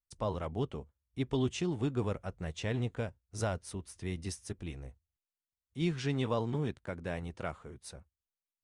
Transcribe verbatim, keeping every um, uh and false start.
спал работу и получил выговор от начальника за отсутствие дисциплины. Их же не волнует, когда они трахаются.